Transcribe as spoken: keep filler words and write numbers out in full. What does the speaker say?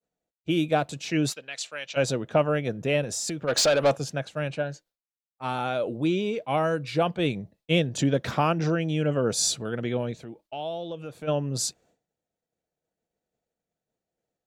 he got to choose the next franchise that we're covering, and Dan is super excited about this next franchise. Uh, we are jumping into the Conjuring universe. We're going to be going through all of the films